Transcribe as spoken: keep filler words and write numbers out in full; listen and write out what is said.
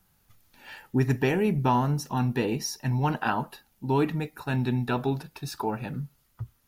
With Barry Bonds on base and one out, Lloyd McClendon doubled to score him.